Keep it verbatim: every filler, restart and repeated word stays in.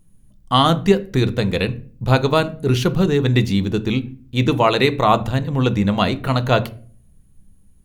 ആദ്യ തീർത്ഥങ്കരൻ ഭഗവാൻ ഋഷഭദേവന്റെ ജീവിതത്തിൽ ഇത് വളരെ പ്രാധാന്യമുള്ള ദിനമായി കണക്കാക്കി.